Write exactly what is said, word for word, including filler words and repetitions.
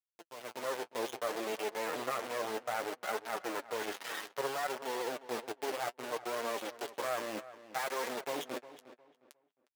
Well, have been overflowed by the media. They're not nearly as bad as has been reported. But a lot of the incidents that did happen were blown over from bad organizations.